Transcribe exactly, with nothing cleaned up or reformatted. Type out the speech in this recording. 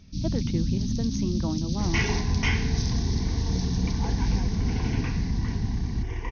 Hitherto he has been seen going alone.